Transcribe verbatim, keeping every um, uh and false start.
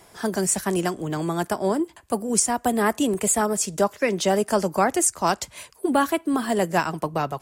Hanggang sa kanilang unang mga taon, pag-uusapan natin kasama si Doctor Angelica Lugarte Scott kung bakit mahalaga ang pagbabakuna.